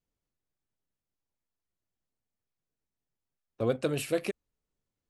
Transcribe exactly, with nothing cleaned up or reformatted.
طب انت مش فاكر